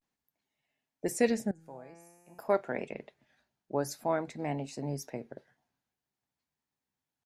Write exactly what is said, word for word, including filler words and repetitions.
The Citizens' Voice, Incorporated was formed to manage the newspaper.